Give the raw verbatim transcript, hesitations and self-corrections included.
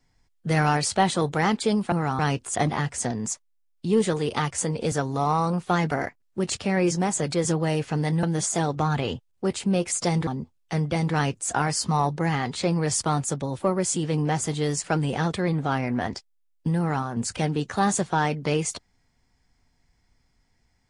There are special branching pharoites and axons. Usually axon is a long fiber, which carries messages away from the neuron of the cell body, which makes dendron, and dendrites are small branching responsible for receiving messages from the outer environment. Neurons can be classified based